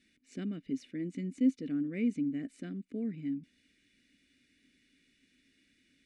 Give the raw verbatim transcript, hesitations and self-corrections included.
Some of his friends insisted on raising that sum for him.